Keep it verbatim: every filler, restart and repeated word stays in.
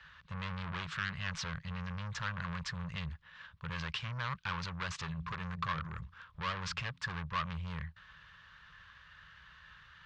They made me wait for an answer, and in the meantime I went to an inn. But as I came out, I was arrested and put in the guard room, where I was kept till they brought me here.